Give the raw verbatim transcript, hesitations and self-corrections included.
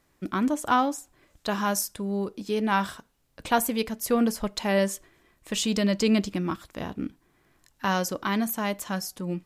anders aus. Da hast du je nach Klassifikation des Hotels verschiedene Dinge, die gemacht werden. Also einerseits hast du